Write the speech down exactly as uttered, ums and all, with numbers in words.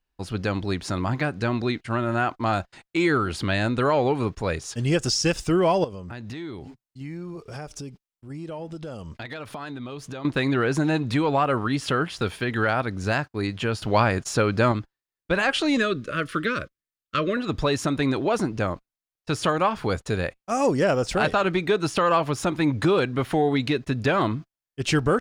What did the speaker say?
What's with Dumb Bleep Cinema? I got Dumb Bleeps running out my ears, man. They're all over the place. And you have to sift through all of them. I do. You have to read all the dumb. I got to find the most dumb thing there is and then do a lot of research to figure out exactly just why it's so dumb. But actually, you know, I forgot. I wanted to play something that wasn't dumb to start off with today. Oh, yeah, that's right. I thought it'd be good to start off with something good before we get to dumb. It's your birthday.